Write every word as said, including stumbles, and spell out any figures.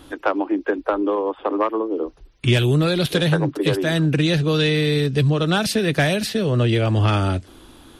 estamos intentando salvarlo, pero... ¿Y alguno de los tres está en riesgo de desmoronarse, de caerse, o no llegamos a